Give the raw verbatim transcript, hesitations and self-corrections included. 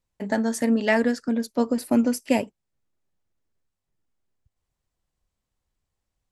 intentando hacer milagros con los pocos fondos que hay.